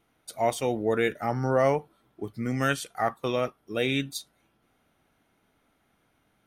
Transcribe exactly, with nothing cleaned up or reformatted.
was also awarded Amuro with numerous accolades.